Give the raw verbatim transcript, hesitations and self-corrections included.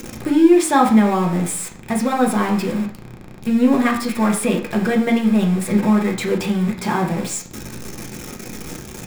For you yourself know all this, as well as I do, and you will have to forsake a good many things in order to attain to others.